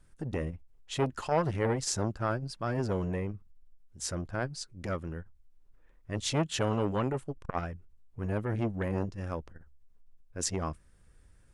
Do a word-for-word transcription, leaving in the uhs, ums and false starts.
the day, she had called Harry sometimes by his own name, and sometimes Governor, and she had shown a wonderful pride whenever he ran to help her, as he often